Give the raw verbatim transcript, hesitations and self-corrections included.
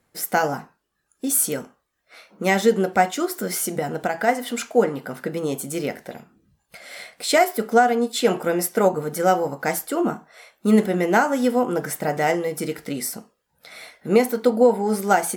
Встала и сел, неожиданно почувствовав себя напроказившим школьником в кабинете директора. К счастью, Клара ничем, кроме строгого делового костюма, не напоминала его многострадальную директрису. Вместо тугого узла